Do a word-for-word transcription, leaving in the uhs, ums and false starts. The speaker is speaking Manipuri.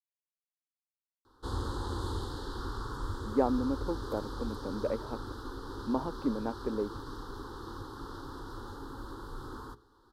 ꯌꯥꯝꯅ ꯃꯊꯧ ꯇꯥꯔꯛꯄ ꯃꯇꯝꯗ ꯑꯩꯍꯥꯛ ꯃꯍꯥꯛꯀꯤ ꯃꯅꯥꯛꯇ ꯂꯩ꯫